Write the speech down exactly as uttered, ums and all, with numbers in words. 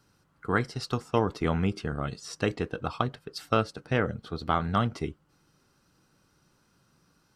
Greatest Authority on Meteorites stated that the height of its first appearance was about ninety.